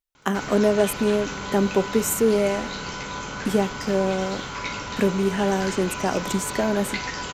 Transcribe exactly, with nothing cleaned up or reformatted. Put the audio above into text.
A ona vlastně tam popisuje, jak probíhala ženská obřízka. Ona si